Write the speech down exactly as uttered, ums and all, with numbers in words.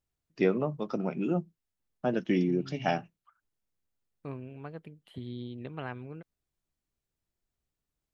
Tiếng nó có cần ngoại ngữ không? Hay là tùy khách hàng? Ừ, marketing thì nếu mà làm